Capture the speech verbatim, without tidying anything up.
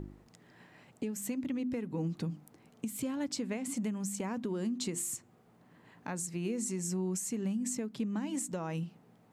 Eu sempre me pergunto, e se ela tivesse denunciado antes? Às vezes, o silêncio é o que mais dói.